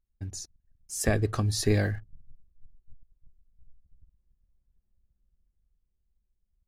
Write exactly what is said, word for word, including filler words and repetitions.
said the commissaire.